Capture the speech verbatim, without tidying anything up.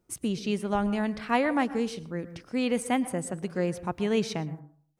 species along their entire migration route to create a census of the gray's population.